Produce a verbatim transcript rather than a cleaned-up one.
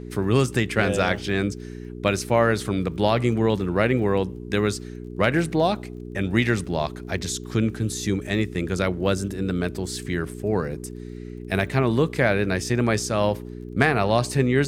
for real estate transactions. Yeah. But as far as from the blogging world and the writing world, there was writer's block and reader's block. I just couldn't consume anything because I wasn't in the mental sphere for it. And I kind of look at it and I say to myself, man, I lost ten years